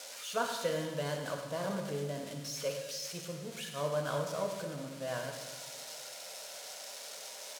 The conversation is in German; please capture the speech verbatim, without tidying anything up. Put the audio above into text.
Schwachstellen werden auf Wärmebildern entdeckt, die von Hubschraubern aus aufgenommen werden.